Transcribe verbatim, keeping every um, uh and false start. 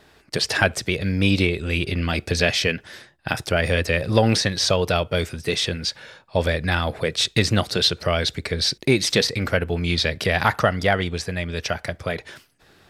just had to be immediately in my possession after I heard it. Long since sold out both editions of it now, which is not a surprise because it's just incredible music. Yeah, Akram Yari was the name of the track I played.